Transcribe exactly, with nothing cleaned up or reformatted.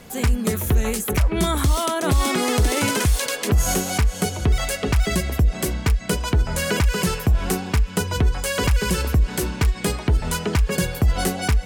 In your face, got my heart on a race.